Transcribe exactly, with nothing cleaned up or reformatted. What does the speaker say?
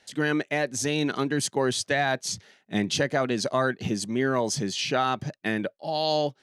Instagram at Zane underscore stats, and check out his art, his murals, his shop, and all